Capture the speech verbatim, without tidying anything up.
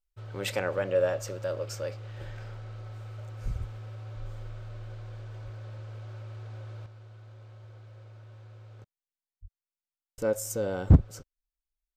We're just gonna render that, see what that looks like. So that's uh